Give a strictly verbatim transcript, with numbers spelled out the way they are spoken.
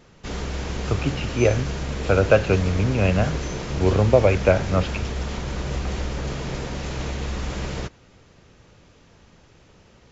Toki txikian, zaratatxo ñimiñoena Burrunba baita, noski.